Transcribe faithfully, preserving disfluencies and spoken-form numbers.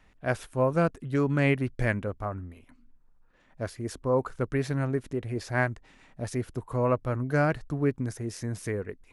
As for that, you may depend upon me." As he spoke, the prisoner lifted his hand as if to call upon God to witness his sincerity.